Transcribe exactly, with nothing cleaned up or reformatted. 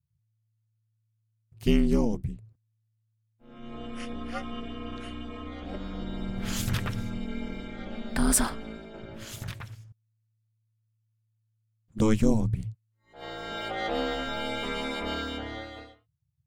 金曜日。どうぞ。土曜日。